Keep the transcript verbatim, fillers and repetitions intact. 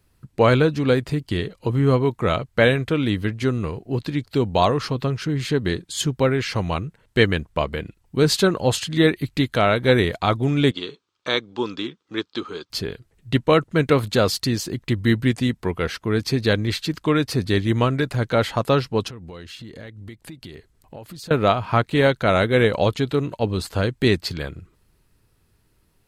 পয়লা জুলাই থেকে অভিভাবকরা প্যারেন্টাল লিভের জন্য অতিরিক্ত বারো শতাংশ হিসেবে সুপারের সমান পেমেন্ট পাবেন। ওয়েস্টার্ন অস্ট্রেলিয়ার একটি কারাগারে আগুন লেগে এক বন্দীর মৃত্যু হয়েছে। ডিপার্টমেন্ট অফ জাস্টিস একটি বিবৃতি প্রকাশ করেছে যা নিশ্চিত করেছে যে রিমান্ডে থাকা সাতাশ বছর বয়সী এক ব্যক্তিকে অফিসাররা হাকেয়া কারাগারে অচেতন অবস্থায় পেয়েছিলেন।